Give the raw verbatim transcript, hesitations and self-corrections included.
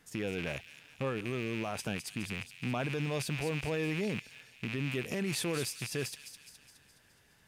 the other day, or last night, excuse me. Might have been the most important play of the game. He didn't get any sort of statistics.